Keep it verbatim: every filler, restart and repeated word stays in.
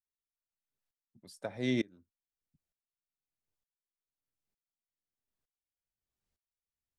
مستحيل.